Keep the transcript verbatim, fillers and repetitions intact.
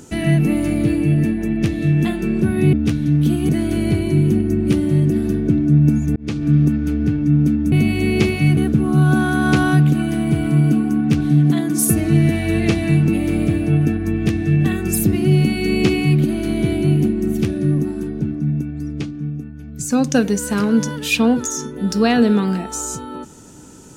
Salt of the Sound chante Dwell Among Us.